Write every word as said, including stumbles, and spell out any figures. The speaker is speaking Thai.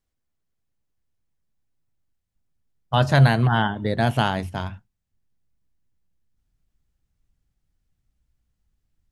เพราะฉะนั้นมา Data Science ซะ